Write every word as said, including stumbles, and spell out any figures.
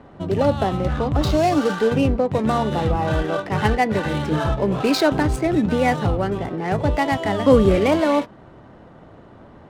Ilobamepo oshowenga udulimbo komaonga lwayoloka hangande kutima ombishopa Sam Diaz hawanga nayo kotakakala uyelele